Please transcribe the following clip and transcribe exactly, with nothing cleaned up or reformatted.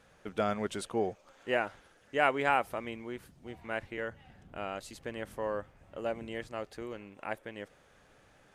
have done, which is cool. Yeah, yeah, we have. I mean, we've we've met here. Uh, she's been here for eleven years now too, and I've been here